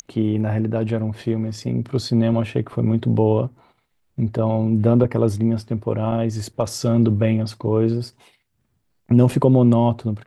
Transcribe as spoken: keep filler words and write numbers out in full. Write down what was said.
que na realidade era um filme, assim, para o cinema eu achei que foi muito boa. Então, dando aquelas linhas temporais, espaçando bem as coisas. Não ficou monótono, porque